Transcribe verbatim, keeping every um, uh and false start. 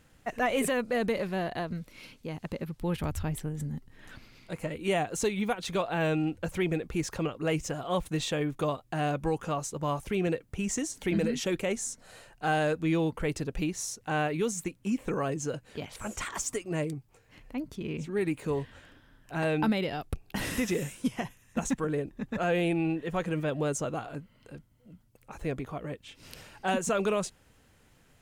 That is a, a bit of a um, yeah, a bit of a bourgeois title, isn't it? Okay, yeah. So you've actually got um, a three-minute piece coming up later. After this show, we've got a broadcast of our three-minute pieces, three-minute mm-hmm. showcase. Uh, we all created a piece. Uh, yours is the Etherizer. Yes. Fantastic name. Thank you. It's really cool. Um, I made it up. Did you? Yeah. That's brilliant. I mean, if I could invent words like that, I, I think I'd be quite rich. Uh, so I'm going to ask